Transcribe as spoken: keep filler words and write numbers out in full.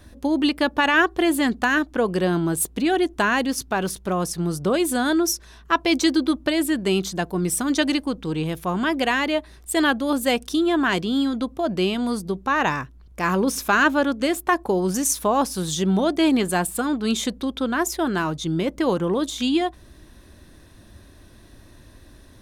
pública para apresentar programas prioritários para os próximos dois anos, a pedido do presidente da Comissão de Agricultura e Reforma Agrária, senador Zequinha Marinho, do Podemos do Pará. Carlos Fávaro destacou os esforços de modernização do Instituto Nacional de Meteorologia,